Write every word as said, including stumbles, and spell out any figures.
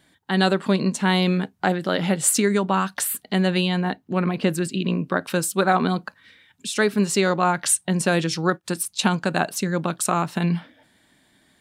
Another point in time, I would like had a cereal box in the van that one of my kids was eating breakfast without milk, straight from the cereal box. And so I just ripped a chunk of that cereal box off and